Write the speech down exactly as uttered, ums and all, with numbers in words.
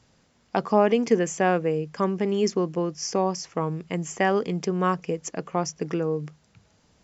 according to the survey, companies will both source from and sell into markets across the globe.